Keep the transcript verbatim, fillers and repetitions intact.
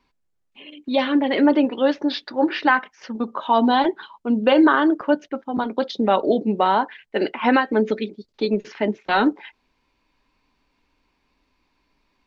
Ja, und dann immer den größten Stromschlag zu bekommen. Und wenn man kurz bevor man rutschen war, oben war, dann hämmert man so richtig gegen das Fenster.